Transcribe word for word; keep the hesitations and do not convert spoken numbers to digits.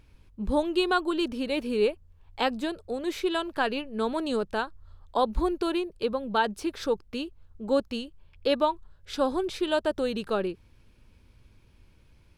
ভঙ্গিমাগুলি ধীরে ধীরে একজন অনুশীলনকারীর নমনীয়তা, অভ্যন্তরীণ এবং বাহ্যিক শক্তি, গতি এবং সহনশীলতা তৈরি করে।